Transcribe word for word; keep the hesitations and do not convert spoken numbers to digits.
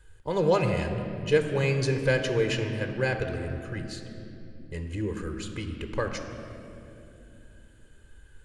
On the one hand, Jeff Wayne's infatuation had rapidly increased, in view of her speedy departure.